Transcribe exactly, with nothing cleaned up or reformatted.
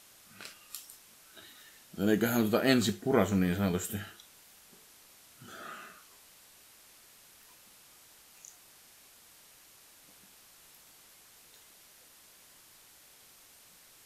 Eiköhän tota ensi purasu niin sanotusti.